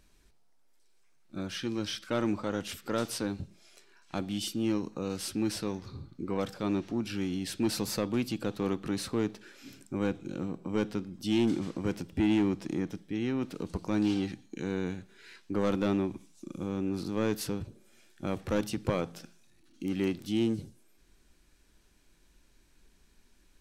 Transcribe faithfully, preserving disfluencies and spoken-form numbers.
Шрила Шриткар Махарадж вкратце объяснил э, смысл Говардхана Пуджи и смысл событий, которые происходят в, в этот день, в этот период. И этот период поклонения э, Говардану э, называется э, Пратипад, или день